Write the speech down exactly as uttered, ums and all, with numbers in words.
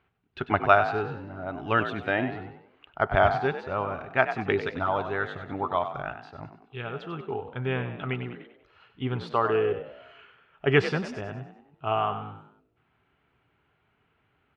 took my classes and uh, learned some things. And I passed it, so I got some basic knowledge there, so I can work off that. So yeah, that's really cool. And then, I mean, you even started, I guess since then, um,